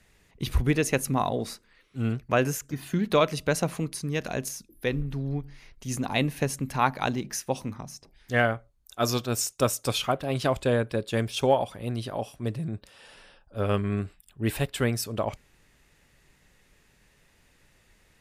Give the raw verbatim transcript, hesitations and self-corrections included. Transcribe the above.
ich probiere das jetzt mal aus. Mhm. Weil das gefühlt deutlich besser funktioniert, als wenn du diesen einen festen Tag alle x Wochen hast. Ja, also das, das, das schreibt eigentlich auch der, der James Shore auch ähnlich, auch mit den ähm, Refactorings und auch